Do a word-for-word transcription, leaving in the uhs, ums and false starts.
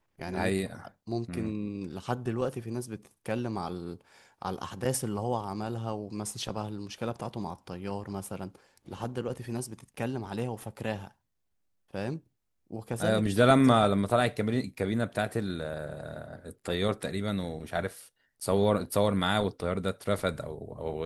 يعني ممكن حقيقة. ممكن مم. لحد دلوقتي في ناس بتتكلم على ال- على الأحداث اللي هو عملها، ومثلا شبه المشكلة بتاعته مع الطيار مثلا. لحد دلوقتي في ناس بتتكلم عليها وفاكراها، فاهم؟ ايوه، وكذلك مش ده لما لما طلع الكابينة الكابينة بتاعت ال- آه، الطيار تقريبا، ومش عارف، تصور اتصور معاه والطيار ده اترفد او او